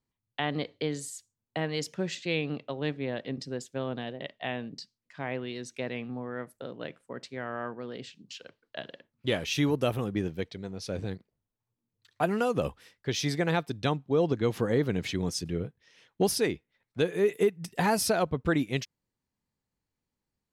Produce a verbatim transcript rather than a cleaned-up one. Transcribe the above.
and is and is pushing Olivia into this villain edit, and Kylie is getting more of the like four T R R relationship edit. Yeah, she will definitely be the victim in this, I think. I don't know though, because she's gonna have to dump Will to go for Avon if she wants to do it. We'll see. The it, it has set up a pretty interesting.